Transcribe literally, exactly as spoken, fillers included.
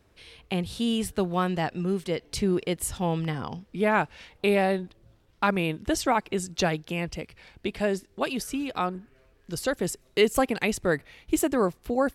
And he's the one that moved it to its home now. Yeah. And I mean, this rock is gigantic because what you see on the surface, it's like an iceberg. He said there were four